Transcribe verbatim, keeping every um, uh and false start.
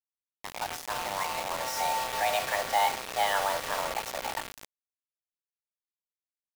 Like something like they want to say three D printed, yeah, when I want to get to